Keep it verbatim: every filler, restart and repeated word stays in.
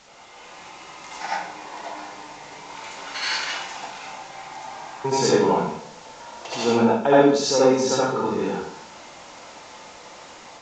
Say one. This is an outside circle here.